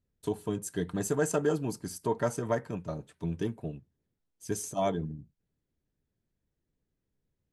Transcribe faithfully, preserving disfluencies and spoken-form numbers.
Sou fã de Skank, mas você vai saber as músicas. Se tocar, você vai cantar. Tipo, não tem como. Você sabe, mano.